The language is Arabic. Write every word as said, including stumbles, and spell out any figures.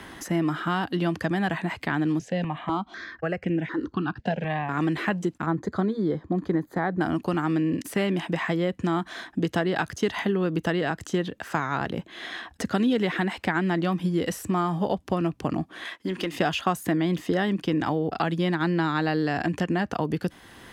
مسامحة. اليوم كمان رح نحكي عن المسامحة، ولكن رح نكون أكتر عم نحدث عن تقنية ممكن تساعدنا أن نكون عم نسامح بحياتنا بطريقة كتير حلوة، بطريقة كتير فعالة. التقنية اللي حنحكي عنها اليوم هي اسمها هوبونوبونو. يمكن في أشخاص سامعين فيها، يمكن أو قاريين عنها على الإنترنت أو بكتب.